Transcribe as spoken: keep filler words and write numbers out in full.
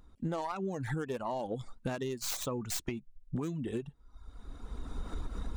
No, I wasn't hurt at all. That is, so to speak, wounded.